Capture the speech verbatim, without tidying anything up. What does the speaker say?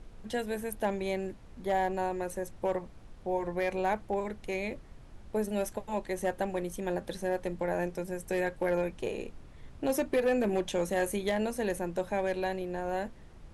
Muchas veces también ya nada más es por, por verla porque pues no es como que sea tan buenísima la tercera temporada, entonces estoy de acuerdo en que no se pierden de mucho, o sea, si ya no se les antoja verla ni nada,